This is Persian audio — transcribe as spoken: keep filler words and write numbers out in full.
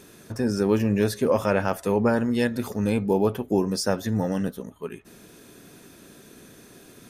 ازدواج اونجاست که آخر هفته ها برمیگردی خونه بابات و قرمه سبزی مامانتو میخوری.